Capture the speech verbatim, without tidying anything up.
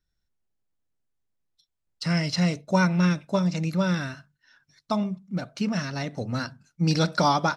ใช่ๆกว้างมากกว้างชนิดว่าต้องแบบที่มหาลัยผมอะมีรถกอล์ฟอะ